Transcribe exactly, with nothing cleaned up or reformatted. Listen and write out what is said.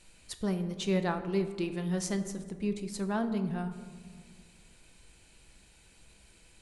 It's plain that she had outlived even her sense of the beauty surrounding her.